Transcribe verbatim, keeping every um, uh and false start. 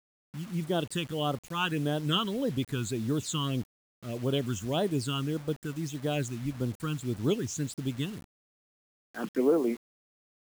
you've got to take a lot of pride in that, not only because uh, your song, uh, Whatever's Right, is on there, but uh, these are guys that you've been friends with really since the beginning. Absolutely.